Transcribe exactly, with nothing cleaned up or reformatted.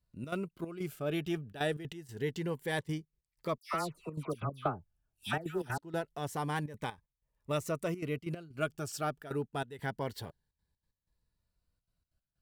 Nonproliferative diabetes retinopathy kappa सुनको धब्बा microvascular असामान्यता वा सतही रेटिनल रक्तस्रावका रूपमा देखा पर्छ।